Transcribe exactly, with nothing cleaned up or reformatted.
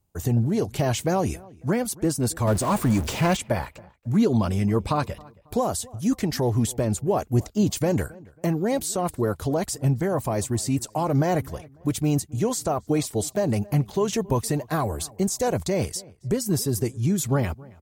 in real cash value. Ramps business cards offer you cash back, real money in your pocket. Plus, you control who spends what with each vendor. And Ramps software collects and verifies receipts automatically, which means you'll stop wasteful spending and close your books in hours instead of days. Businesses that use Ramp